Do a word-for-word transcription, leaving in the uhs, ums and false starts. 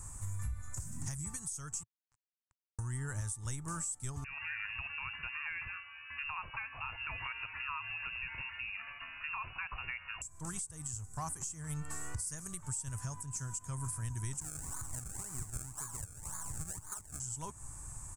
Have you been searching for a career as labor, skilled? Three stages of profit sharing, seventy percent of health insurance covered for individuals, and plenty of room for debt.